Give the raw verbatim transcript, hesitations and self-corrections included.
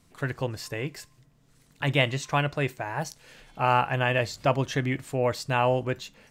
critical mistakes. Again, just trying to play fast. Uh, and I just double tribute for Snowell, which